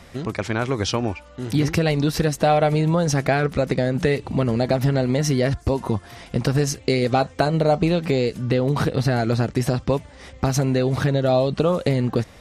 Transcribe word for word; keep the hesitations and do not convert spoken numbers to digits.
porque al final es lo que somos. Y es que la industria está ahora mismo en sacar prácticamente, bueno, una canción al mes y ya es poco. Entonces eh, va tan rápido que de un, o sea, los artistas pop pasan de un género a otro en cuestión